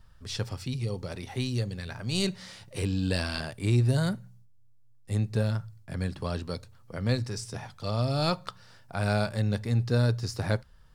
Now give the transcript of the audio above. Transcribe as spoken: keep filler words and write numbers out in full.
بشفافية وبأريحية من العميل إلا إذا أنت عملت واجبك وعملت استحقاق آه إنك أنت تستحق